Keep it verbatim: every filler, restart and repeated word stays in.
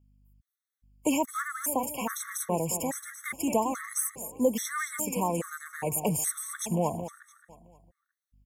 They have soft casual sweater starting at fifty dollars, luxurious Italian bags, and so much more.